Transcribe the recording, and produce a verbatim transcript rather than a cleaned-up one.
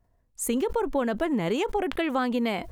Singapore போனப்ப நிறைய பொருட்கள் வாங்கினேன்.